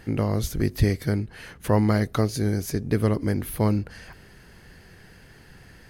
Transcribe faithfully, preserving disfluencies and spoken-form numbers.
dollars to be taken from my constituency development fund.